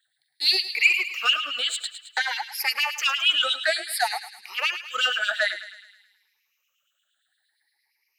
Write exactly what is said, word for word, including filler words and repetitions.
ई गृह धर्मनिष्ठ आ सदाचारी लोकनि सँ भरल पूरल रहै।